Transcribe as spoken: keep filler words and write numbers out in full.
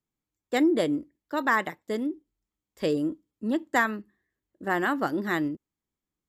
Chánh định có ba đặc tính: thiện, nhất tâm và nó vận hành.